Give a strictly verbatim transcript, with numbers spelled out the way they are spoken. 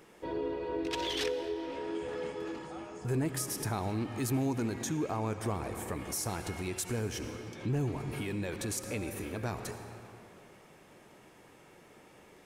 The next town is more than a two-hour drive from the site of the explosion. No one here noticed anything about it.